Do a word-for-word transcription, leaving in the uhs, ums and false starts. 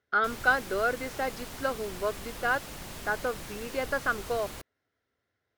आमकां दर दिसा जितलो होमवर्क दितात ताचो वीट येता सामको.